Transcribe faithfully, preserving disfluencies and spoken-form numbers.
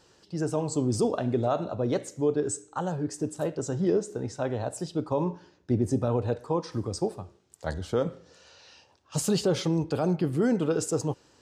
Dieser Song sowieso eingeladen, aber jetzt wurde es allerhöchste Zeit, dass er hier ist, denn ich sage herzlich willkommen, B B C Bayreuth Head Coach Lukas Hofer. Dankeschön. Hast du dich da schon dran gewöhnt oder ist das noch